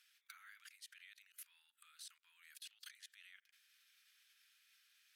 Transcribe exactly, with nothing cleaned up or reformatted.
elkaar hebben geïnspireerd. In ieder geval uh, Sampaoli heeft Slot geïnspireerd.